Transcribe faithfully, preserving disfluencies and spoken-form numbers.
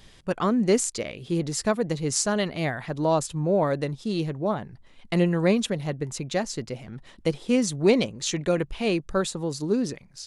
But on this day he had discovered that his son and heir had lost more than he had won, and an arrangement had been suggested to him that his winnings should go to pay Percival's losings.